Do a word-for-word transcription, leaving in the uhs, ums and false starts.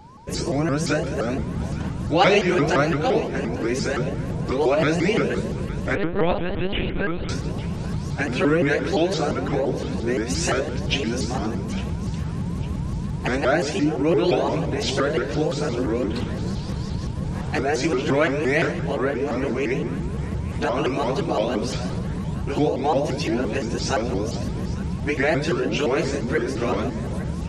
Why are you trying to go? We said, go as needed. And brought it to Jesus. Entering a closer the court, they said Jesus' mind. And as he rode along, they spread the clothes on the road. And as he was drawing near, already on the way, down the Mount of Olives, the whole multitude of his disciples began to rejoice and praise God